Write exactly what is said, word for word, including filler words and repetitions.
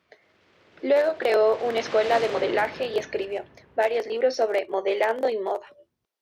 Luego creó una escuela de modelaje y escribió varios libros sobre modelando y moda.